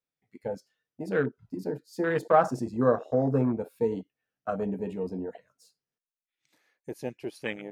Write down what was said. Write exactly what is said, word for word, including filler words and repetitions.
because these are these are serious processes. You are holding the fate of individuals in your hands. It's interesting. You